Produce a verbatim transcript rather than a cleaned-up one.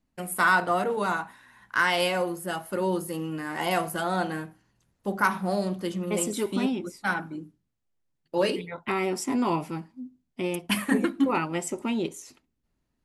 pensar, adoro a, a Elsa, Frozen, a Elsa, Anna, Pocahontas, me Essa eu identifico, conheço. sabe? Oi? Ah, essa é nova. É virtual, essa eu conheço.